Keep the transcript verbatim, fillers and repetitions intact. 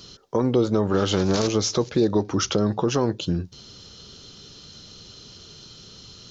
On doznał wrażenia, że stopy jego puszczają korzonki.